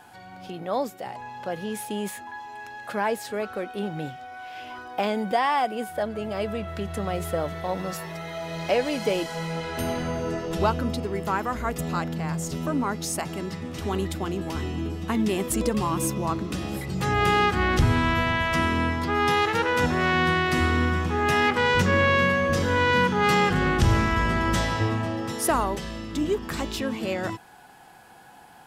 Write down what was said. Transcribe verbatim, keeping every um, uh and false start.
He knows that, but he sees Christ's record in me. And that is something I repeat to myself almost every day. Welcome to the Revive Our Hearts podcast for March second, twenty twenty-one. I'm Nancy DeMoss Wagenmuth. So, do you cut your hair